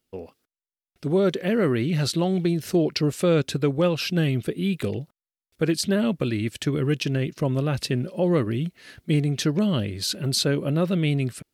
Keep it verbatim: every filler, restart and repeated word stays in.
The word Eryri has long been thought to refer to the Welsh name for eagle, but it's now believed to originate from the Latin orari, meaning to rise, and so another meaning for